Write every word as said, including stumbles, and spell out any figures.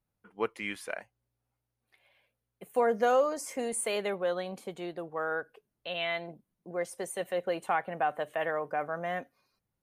What do you say? For those who say they're willing to do the work, and we're specifically talking about the federal government,